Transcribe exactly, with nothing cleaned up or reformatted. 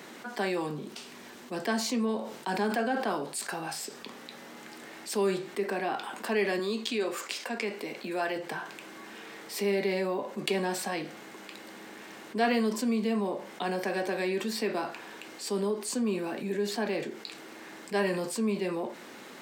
ったように私もあなた方を使わす。そう言ってから彼らに息を吹きかけて言われた。聖霊を受けなさい。誰の罪でもあなた方が許せばその罪は許される。誰の罪でも